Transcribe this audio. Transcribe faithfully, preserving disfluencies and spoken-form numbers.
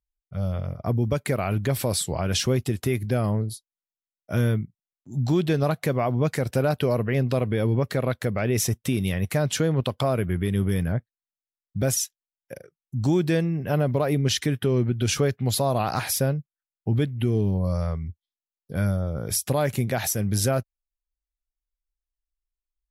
أبو بكر على القفص وعلى شوية التيك داونز. جودن ركب أبو بكر ثلاثة وأربعين ضربة، أبو بكر ركب عليه ستين، يعني كانت شوي متقاربة بيني وبينك. بس جودن أنا برأيي مشكلته بده شوية مصارعة أحسن، وبده سترايكينج أحسن، بالذات